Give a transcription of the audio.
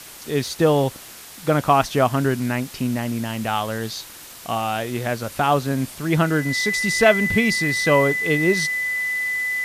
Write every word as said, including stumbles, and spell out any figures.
is still going to cost you one hundred nineteen ninety-nine dollars. Uh, it has one thousand three hundred sixty-seven pieces, so it, it is